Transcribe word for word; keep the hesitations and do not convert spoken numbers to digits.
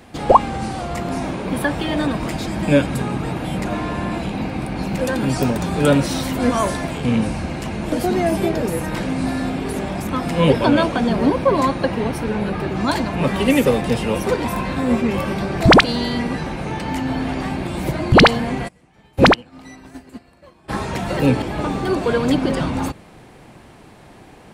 餌系なのかもしれないね。裏主。裏主。わお。うん。ここで焼けるんですか。あ、なんかなんかね、お肉もあった気がするんだけど、ないのかな。まあ、聞いてみるかどっちにしろ。そうですね。ピーン。ピーン。うん。あ、でもこれお肉じゃん。